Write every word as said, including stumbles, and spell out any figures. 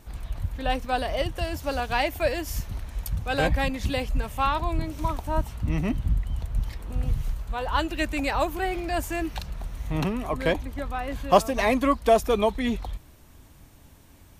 Vielleicht weil er älter ist, weil er reifer ist, weil er ja. keine schlechten Erfahrungen gemacht hat. Mhm. Weil andere Dinge aufregender sind. Mhm, okay. Möglicherweise. Hast du den Eindruck, dass der Nobby